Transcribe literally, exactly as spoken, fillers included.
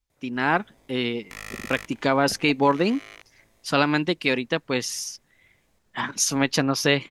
patinar, eh, practicaba skateboarding, solamente que ahorita pues, ah, su mecha, no sé,